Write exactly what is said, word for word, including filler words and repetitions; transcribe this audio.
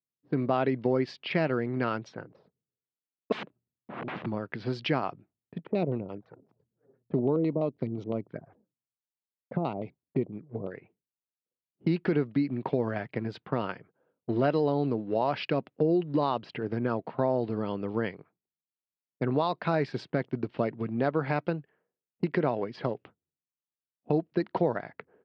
disembodied voice chattering nonsense. It's Marcus's job to chatter nonsense, to worry about things like that. Kai didn't worry. He could have beaten Korak in his prime, let alone the washed-up old lobster that now crawled around the ring. And while Kai suspected the fight would never happen, he could always hope. Hope that Korak